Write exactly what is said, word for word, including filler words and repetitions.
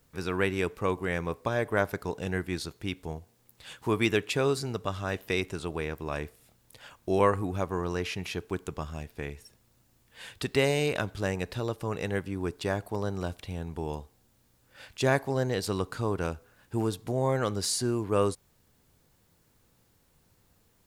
is a radio program of biographical interviews of people who have either chosen the Baha'i Faith as a way of life or who have a relationship with the Baha'i Faith. Today, I'm playing a telephone interview with Jacqueline Left Hand Bull. Jacqueline is a Lakota who was born on the Sioux Rose.